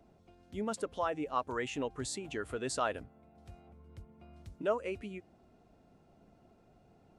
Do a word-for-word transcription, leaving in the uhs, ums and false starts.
You must apply the operational procedure for this item. No A P U